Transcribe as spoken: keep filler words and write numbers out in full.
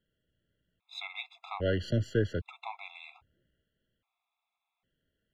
Ce mec travaille sans cesse à tout embellir.